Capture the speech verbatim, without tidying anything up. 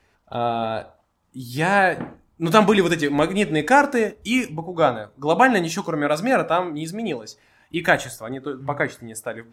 Я... Ну, там были вот эти магнитные карты и бакуганы. Глобально ничего, кроме размера, там не изменилось. И качество. Они по качеству не стали